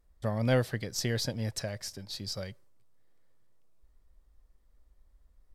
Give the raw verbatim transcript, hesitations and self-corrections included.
I'll never forget. Sierra sent me a text, and she's like,